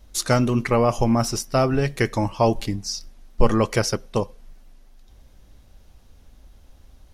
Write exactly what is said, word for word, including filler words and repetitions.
buscando un trabajo más estable que con Hawkins, por lo que aceptó.